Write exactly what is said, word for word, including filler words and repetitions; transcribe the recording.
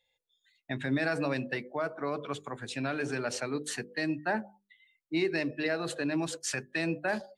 Enfermeras noventa y cuatro, otros profesionales de la salud setenta, y de empleados tenemos setenta,